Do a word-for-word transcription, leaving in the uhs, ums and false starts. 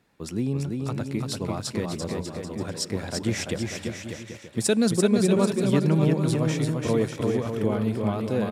Zlín, Zlín a taky Slovácké divadlo Uherské Hradiště. My se dnes budeme věnovat jednomu z vašich projektů, aktuálních máte